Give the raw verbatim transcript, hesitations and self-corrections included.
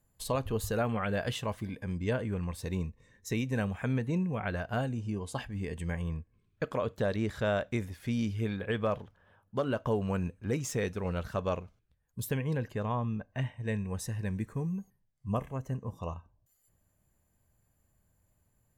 والصلاة والسلام على أشرف الأنبياء والمرسلين سيدنا محمد وعلى آله وصحبه أجمعين. اقرأوا التاريخ إذ فيه العبر، ضل قوم ليس يدرون الخبر. مستمعين الكرام، أهلا وسهلا بكم مرة أخرى.